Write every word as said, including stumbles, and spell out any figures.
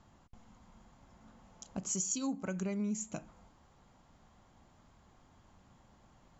отсоси у программиста